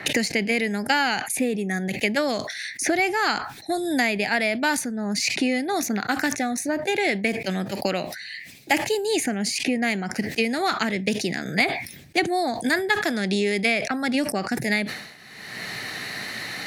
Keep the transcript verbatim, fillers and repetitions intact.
として出るのが生理なんだけど、それが本来であればその子宮のその赤ちゃんを育てるベッドのところだけにその子宮内膜っていうのはあるべきなのね。でも何らかの理由であんまりよく分かってない